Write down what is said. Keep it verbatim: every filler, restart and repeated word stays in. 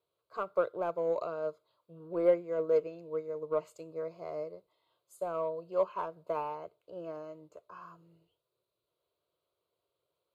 comfort level of where you're living, where you're resting your head. So you'll have that. And um,